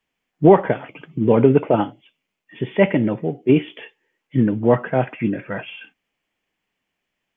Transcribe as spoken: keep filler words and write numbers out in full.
"Warcraft: Lord of the Clans" is the second novel based in the "Warcraft" universe.